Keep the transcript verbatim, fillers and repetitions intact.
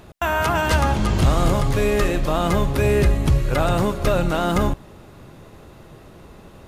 बाहों पे बाहों पे राहों पनाहों